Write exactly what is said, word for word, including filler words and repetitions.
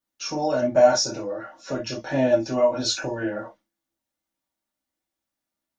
cultural ambassador for Japan throughout his career.